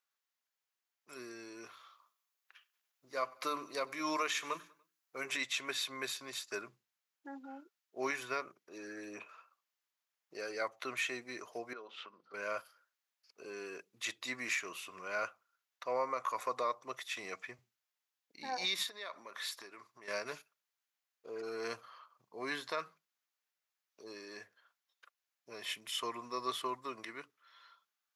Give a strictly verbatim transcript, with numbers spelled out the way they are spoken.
Ee, yaptığım ya bir uğraşımın önce içime sinmesini isterim. Hı hı. O yüzden e, ya yaptığım şey bir hobi olsun veya e, ciddi bir iş olsun veya tamamen kafa dağıtmak için yapayım. İ- Evet. İyisini yapmak isterim yani. Ee, O yüzden e, yani şimdi sorunda da sorduğun gibi